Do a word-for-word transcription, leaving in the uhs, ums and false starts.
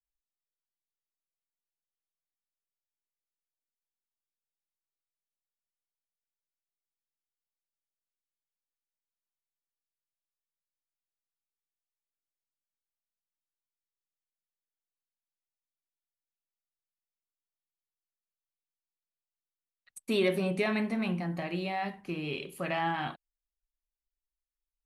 Sí, definitivamente me encantaría que fuera